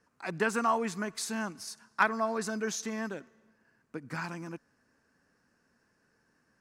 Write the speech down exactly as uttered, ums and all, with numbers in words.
It doesn't always make sense. I don't always understand it. But God, I'm going to